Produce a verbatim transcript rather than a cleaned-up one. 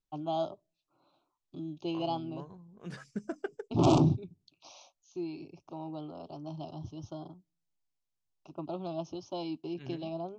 al lado, un té Oh, grande. no. Sí, es como cuando agrandas la gaseosa, que compras una gaseosa y pedís que la Ujú. agrandes.